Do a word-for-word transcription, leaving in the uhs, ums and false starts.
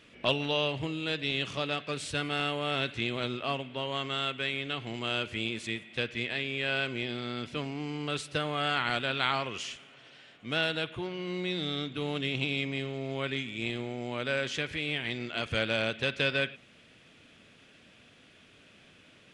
الله الذي خلق السماوات والأرض وما بينهما في ستة أيام ثم استوى على العرش ما لكم من دونه من ولي ولا شفيع أفلا تتذكرون